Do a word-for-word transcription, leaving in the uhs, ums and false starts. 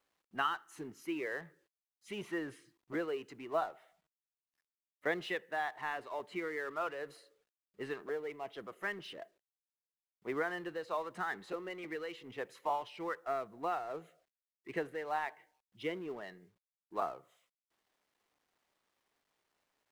not sincere, ceases really to be love. Friendship that has ulterior motives isn't really much of a friendship. We run into this all the time. So many relationships fall short of love because they lack genuine love.